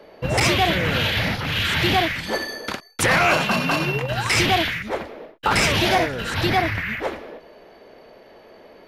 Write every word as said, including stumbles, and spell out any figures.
隙だらけ。